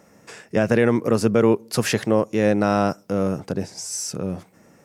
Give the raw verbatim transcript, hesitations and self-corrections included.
Já tady jenom rozeberu, co všechno je na, tady